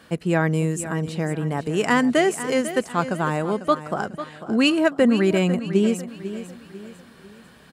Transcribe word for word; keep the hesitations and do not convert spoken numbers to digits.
A P R News, I'm Charity Nebbe, and this is the Talk of Iowa Book Club. We have been reading these...